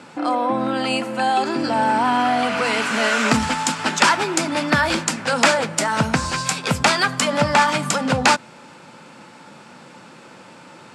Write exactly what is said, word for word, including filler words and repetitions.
Only felt alive with him. I'm driving in the night, the hood down. It's when I feel alive, when the one